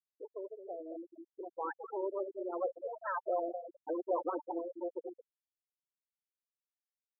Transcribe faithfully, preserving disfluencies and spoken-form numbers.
want to know what's going to happen, and we don't want to know